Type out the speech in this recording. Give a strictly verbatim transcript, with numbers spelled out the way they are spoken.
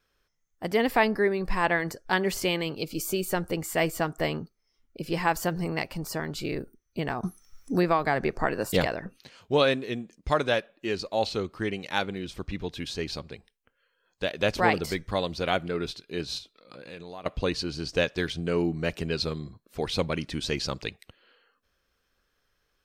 Identifying grooming patterns, understanding if you see something, say something. If you have something that concerns you, you know, we've all got to be a part of this yeah. together. Well, and, and part of that is also creating avenues for people to say something. That That's right. one of the big problems that I've noticed is uh, in a lot of places is that there's no mechanism for somebody to say something.